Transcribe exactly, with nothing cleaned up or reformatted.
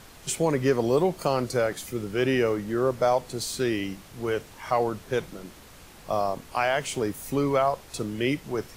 Just want to give a little context for the video you're about to see with Howard Pittman. Uh, I actually flew out to meet with